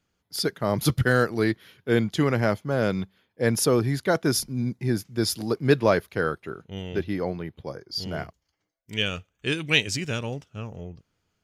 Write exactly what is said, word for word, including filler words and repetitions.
sitcoms apparently, and Two and a Half Men, and so he's got this his this midlife character mm. that he only plays mm. now. Yeah. It, wait, is he that old? How old?